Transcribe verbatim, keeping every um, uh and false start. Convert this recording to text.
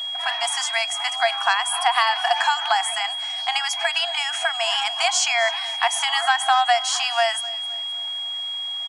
with Missus Riggs' fifth grade class to have a code lesson, and it was pretty new for me. And this year, as soon as I saw that she was